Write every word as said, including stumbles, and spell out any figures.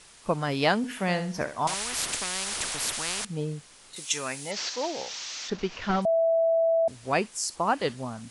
for my young friends are always trying to persuade me to join their school, to become white-spotted ones.